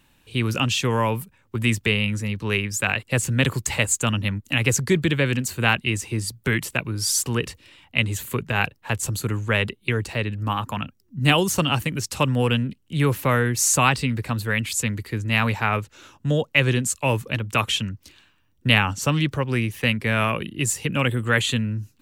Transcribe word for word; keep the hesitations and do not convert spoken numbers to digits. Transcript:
he was unsure of with these beings, and he believes that he had some medical tests done on him. And I guess a good bit of evidence for that is his boot that was slit and his foot that had some sort of red irritated mark on it. Now, all of a sudden, I think this Todd Morton U F O sighting becomes very interesting because now we have more evidence of an abduction. Now, some of you probably think, oh, is hypnotic regression